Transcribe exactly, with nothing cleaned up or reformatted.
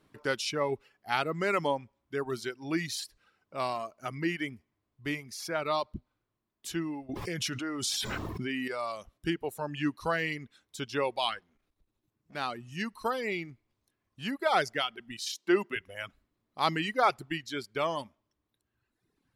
that show, at a minimum, there was at least uh, a meeting being set up to introduce the uh, people from Ukraine to Joe Biden. Now, Ukraine, you guys got to be stupid, man. I mean, you got to be just dumb.